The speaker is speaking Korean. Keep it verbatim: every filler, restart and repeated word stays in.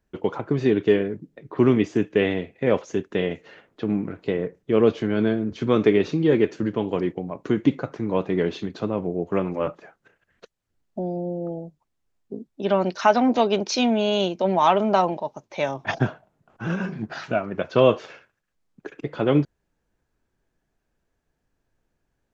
그리고 가끔씩 이렇게 구름 있을 때, 해 없을 때 좀 이렇게 열어주면은 주변 되게 신기하게 두리번거리고 막 불빛 같은 거 되게 열심히 쳐다보고 그러는 것 같아요. 오, 이런 가정적인 취미 너무 아름다운 것 같아요. 감사합니다. 저 그렇게 가정